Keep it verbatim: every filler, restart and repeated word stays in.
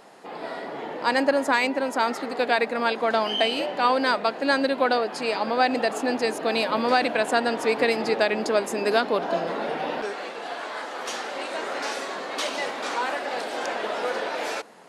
అనంతరం సాయంత్రం సాంస్కృతిక కార్యక్రమాలు కూడా ఉంటాయి. కావున భక్తులందరూ కూడా వచ్చి అమ్మవారిని దర్శనం చేసుకొని అమ్మవారి ప్రసాదం స్వీకరించి తరించవలసిందిగా కోరుతున్నాం.